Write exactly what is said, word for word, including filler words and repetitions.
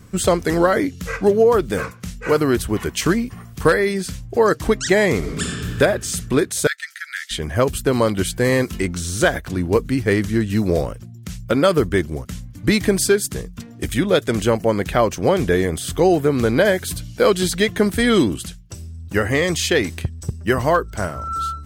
do something right, reward them, whether it's with a treat, praise, or a quick game. That split-second connection helps them understand exactly what behavior you want. Another big one, be consistent. If you let them jump on the couch one day and scold them the next, they'll just get confused. Your hands shake, your heart pounds.